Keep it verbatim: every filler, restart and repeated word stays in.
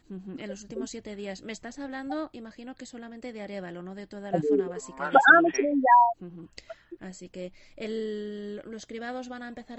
Uh-huh. En los últimos siete días. Me estás hablando, imagino que solamente de Arévalo, no de toda la zona básica. Sí. Uh-huh. Así que el, los cribados van a empezar